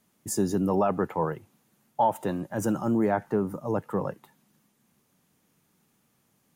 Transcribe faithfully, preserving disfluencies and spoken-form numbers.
uses in the laboratory, often as an unreactive electrolyte.